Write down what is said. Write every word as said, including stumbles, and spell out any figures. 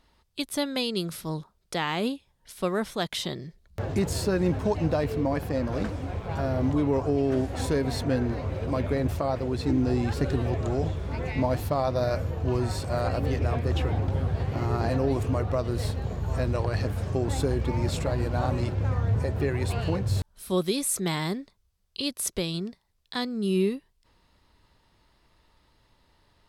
It's a meaningful day for reflection. It's an important day for my family. Um, we were all servicemen. My grandfather was in the Second World War. My father was uh, a Vietnam veteran, uh, and all of my brothers and I have all served in the Australian Army at various points. For this man, it's been a new